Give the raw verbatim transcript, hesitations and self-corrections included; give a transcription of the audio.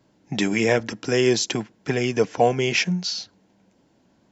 Do we have the players to play the formations?